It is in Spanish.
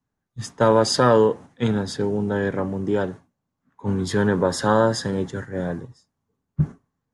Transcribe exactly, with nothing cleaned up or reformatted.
Está basado en la Segunda Guerra Mundial, con misiones basadas en hechos reales.